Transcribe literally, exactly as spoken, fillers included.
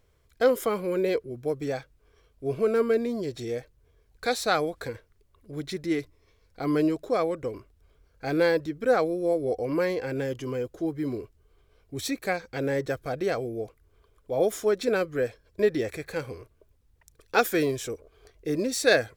ɛmfa ho ne wo bɔbea, wo honam ani nyegyeɛ, kasa a woka, wo gyidie, amanyɔkuo a wodɔm, anaa dibere a wowɔ wɔ ɔman anaa adwumayɛkuo bi mu, wo sika anaa agyapade a wowɔ, w'awofoɔ gyinaberɛ ne deɛ ɛkeka ho. Afei nso, ɛnni sɛ